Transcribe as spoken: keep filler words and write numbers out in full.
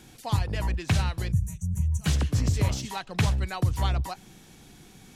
Fire never desiring. She said she like a rough and I was right up her.